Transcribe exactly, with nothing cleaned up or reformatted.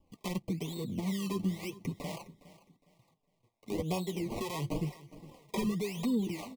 parte delle bande di Jupiter, le bande dei serafini, come dei duri,